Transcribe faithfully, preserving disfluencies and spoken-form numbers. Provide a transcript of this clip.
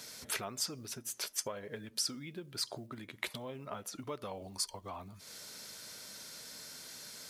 Die Pflanze besitzt zwei ellipsoide bis kugelige Knollen als Überdauerungsorgane.